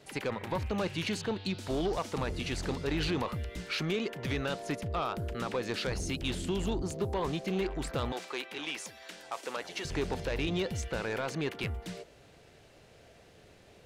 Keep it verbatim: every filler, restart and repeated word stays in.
в автоматическом и полуавтоматическом режимах. Шмель двенадцать А на базе шасси Isuzu с дополнительной установкой лис. Автоматическое повторение старой разметки.